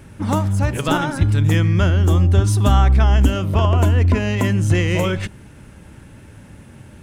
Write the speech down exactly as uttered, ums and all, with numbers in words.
Wir waren im siebten Himmel und es war keine Wolke in See.